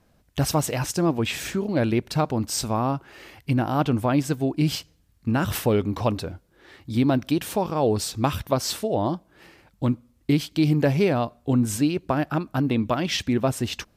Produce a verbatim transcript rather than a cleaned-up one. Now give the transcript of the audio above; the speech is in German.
Das war das erste Mal, wo ich Führung erlebt habe, und zwar in einer Art und Weise, wo ich nachfolgen konnte. Jemand geht voraus, macht was vor und ich gehe hinterher und sehe bei, an, an dem Beispiel, was ich tue,